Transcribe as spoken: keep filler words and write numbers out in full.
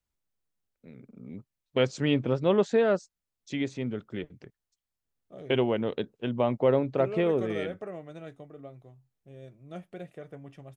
Mm, Pues mientras no lo seas, sigue siendo el cliente. Ok. Pero bueno, el, el banco hará un Yo lo traqueo recordaré de... para el momento en el que compre el banco. Eh, no esperes quedarte mucho más